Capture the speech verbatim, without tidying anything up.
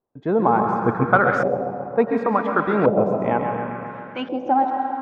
legitimize the Confederacy. Thank you so much for being with us, Anne. Thank you so much.